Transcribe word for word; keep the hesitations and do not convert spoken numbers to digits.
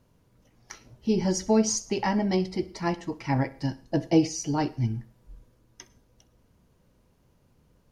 He has voiced the animated title character of Ace Lightning.